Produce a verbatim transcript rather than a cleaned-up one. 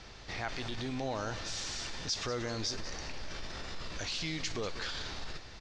happy to do more. This program's a huge book.